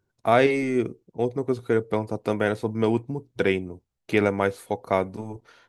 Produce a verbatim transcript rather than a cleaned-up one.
Aí, outra coisa que eu queria perguntar também era sobre o meu último treino, que ele é mais focado.